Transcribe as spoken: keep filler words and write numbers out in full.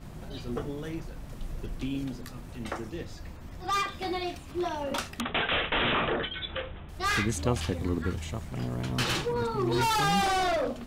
That is a little laser that beams up into the disc. So that's gonna explode. So this does take a little bit of shuffling around. Whoa! Whoa!